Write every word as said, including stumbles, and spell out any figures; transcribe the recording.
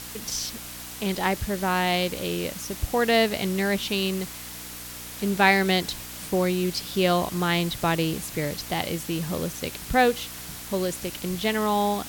and I provide a supportive and nourishing environment for you to heal mind, body, spirit. That is the holistic approach. Holistic in general